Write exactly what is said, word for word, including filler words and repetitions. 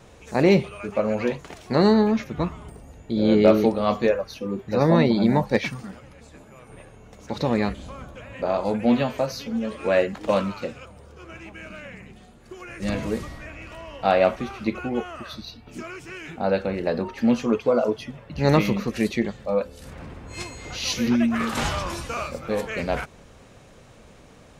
Allez. Tu peux pas longer? Non, non, non, je peux pas. Il euh, est... Bah faut grimper alors sur le plafond. Vraiment, il, il m'empêche. Hein. Pourtant, regarde. Bah rebondis en face sur le... Ouais, oh nickel. Bien joué. Ah et en plus tu découvres où se situe. Ah d'accord, il est là. Donc tu montes sur le toit là au-dessus. Non, non, faut, une... faut que je les tue là. Ah ouais. Après, il y en a...